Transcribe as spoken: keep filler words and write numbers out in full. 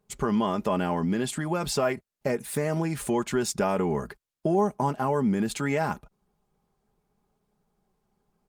per month on our ministry website at family fortress dot org or on our ministry app.